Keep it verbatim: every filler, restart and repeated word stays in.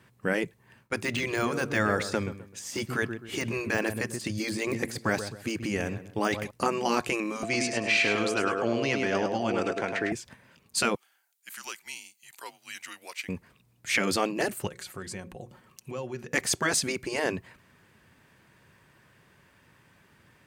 right? But did you know that there are some secret, hidden benefits to using ExpressVPN, like unlocking movies and shows that are only available in other countries? So, if you're like me, you probably enjoy watching shows on Netflix, for example. Well, with ExpressVPN,